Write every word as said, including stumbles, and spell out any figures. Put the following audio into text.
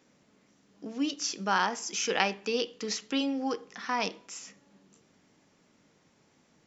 which bus should I take to Springwood Heights